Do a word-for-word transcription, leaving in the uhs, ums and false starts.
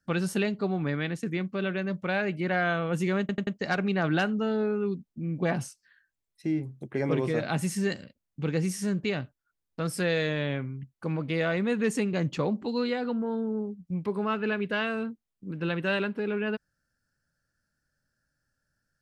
por eso salían como meme en ese tiempo de la primera temporada, de que era básicamente Armin hablando weas. Sí, explicando porque cosas. Así se, porque así se sentía. Entonces, como que a mí me desenganchó un poco ya, como un poco más de la mitad, de la mitad adelante de la primera temporada.